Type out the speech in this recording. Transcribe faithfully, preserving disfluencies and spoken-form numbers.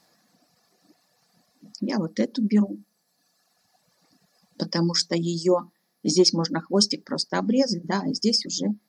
Я вот эту беру, потому что ее здесь можно хвостик просто обрезать, да, а здесь уже